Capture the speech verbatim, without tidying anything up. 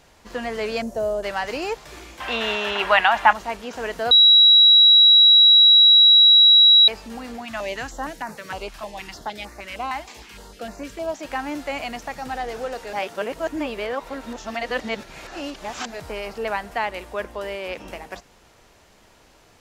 Túnel de viento de Madrid y bueno, estamos aquí sobre todo. Es muy muy novedosa, tanto en Madrid como en España en general. Consiste básicamente en esta cámara de vuelo que es levantar el cuerpo de, de la persona